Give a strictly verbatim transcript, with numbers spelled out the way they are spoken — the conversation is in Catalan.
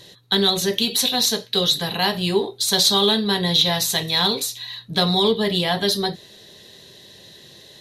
En els equips receptors de ràdio se solen manejar senyals de molt variades magnituds.